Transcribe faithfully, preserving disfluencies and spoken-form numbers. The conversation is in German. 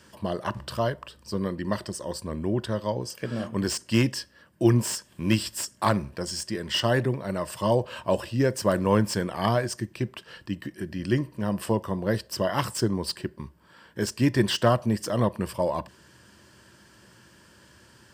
mal abtreibt, sondern die macht das aus einer Not heraus. Genau. Und es geht uns nichts an. Das ist die Entscheidung einer Frau. Auch hier zweihundertneunzehn a ist gekippt. Die, die Linken haben vollkommen recht. zweihundertachtzehn muss kippen. Es geht den Staat nichts an, ob eine Frau ab